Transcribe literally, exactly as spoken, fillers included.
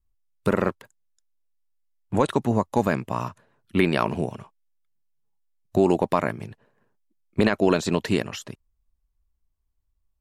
Prrp. Voitko puhua kovempaa? Linja on huono. Kuuluuko paremmin? Minä kuulen sinut hienosti.